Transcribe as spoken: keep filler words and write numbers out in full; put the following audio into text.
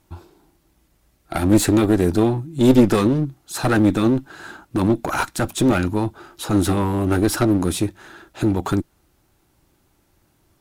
아무리 생각을 해도 일이든 사람이든 너무 꽉 잡지 말고 선선하게 사는 것이 행복한